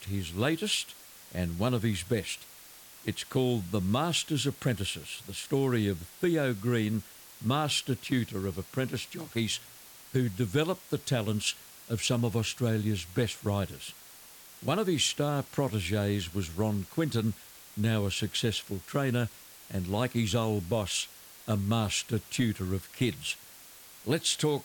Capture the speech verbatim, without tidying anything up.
his latest and one of his best. It's called The Master's Apprentices, the story of Theo Green, master tutor of apprentice jockeys who developed the talents of some of Australia's best riders. One of his star protégés was Ron Quinton, now a successful trainer and, like his old boss, a master tutor of kids. Let's talk